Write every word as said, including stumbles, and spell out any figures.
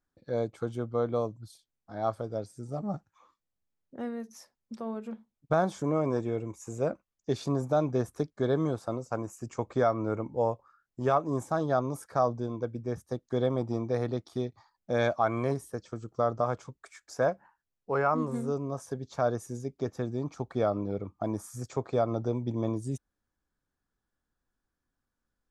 E, çocuğu böyle olmuş. Ay affedersiniz ama. Evet, doğru. Ben şunu öneriyorum size. Eşinizden destek göremiyorsanız hani sizi çok iyi anlıyorum. O yan, insan yalnız kaldığında bir destek göremediğinde hele ki e, anne ise çocuklar daha çok küçükse o Hı hı. yalnızlığın nasıl bir çaresizlik getirdiğini çok iyi anlıyorum. Hani sizi çok iyi anladığımı bilmenizi